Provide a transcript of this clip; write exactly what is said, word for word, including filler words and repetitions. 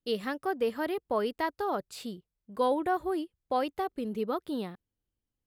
ଏହାଙ୍କ ଦେହରେ ପଇତା ତ ଅଛି, ଗଉଡ଼ ହୋଇ ପଇତା ପିନ୍ଧିବ କିଆଁ ।